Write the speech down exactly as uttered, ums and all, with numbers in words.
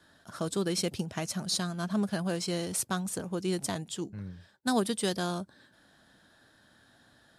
合作的一些品牌厂商，那他们可能会有一些 sponsor 或者一些赞助、嗯、那我就觉得